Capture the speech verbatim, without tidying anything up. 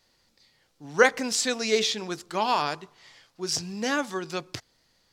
Reconciliation with God was never the